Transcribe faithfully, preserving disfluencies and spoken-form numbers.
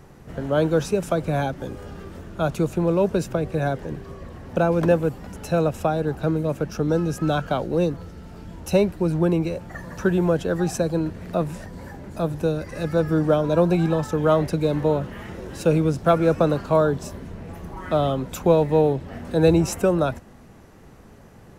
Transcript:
And Ryan Garcia fight could happen. Uh, Teofimo Lopez fight could happen. But I would never tell a fighter coming off a tremendous knockout win. Tank was winning it pretty much every second of of the of every round. I don't think he lost a round to Gamboa. So he was probably up on the cards um, twelve oh. And then he still knocked